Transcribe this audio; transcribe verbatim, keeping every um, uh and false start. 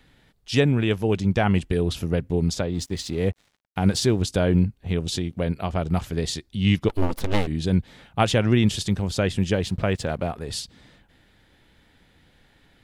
generally avoiding damage bills for Red Bull and Mercedes this year. And at Silverstone, he obviously went, I've had enough of this. You've got more to lose. And I actually had a really interesting conversation with Jason Plato about this.